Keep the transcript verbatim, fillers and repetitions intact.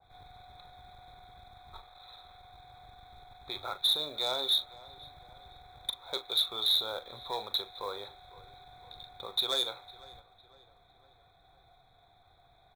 Be back soon, guys. Hope this was uh, informative for you. Talk to you later.